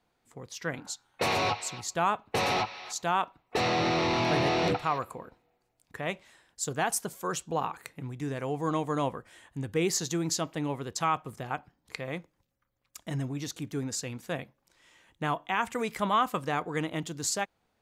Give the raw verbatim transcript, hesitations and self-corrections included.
fourth strings. So we stop, stop, play the power chord. Okay? So that's the first block, and we do that over and over and over. And the bass is doing something over the top of that, okay? And then we just keep doing the same thing. Now, after we come off of that, we're going to enter the second.